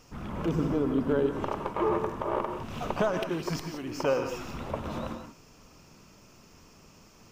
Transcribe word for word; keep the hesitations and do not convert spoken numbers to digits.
This is gonna be great. I'm kind of curious to see what he says.